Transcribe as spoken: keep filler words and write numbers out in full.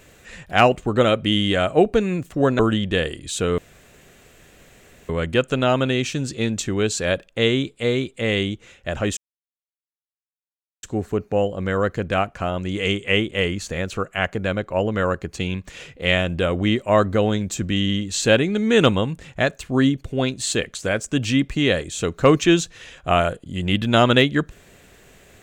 out. We're going to be uh, open for thirty days. So uh, get the nominations into us at A A A at high school football america dot com. The A A A stands for Academic All-America Team, and uh, we are going to be setting the minimum at three point six. That's the G P A. So coaches, uh, you need to nominate your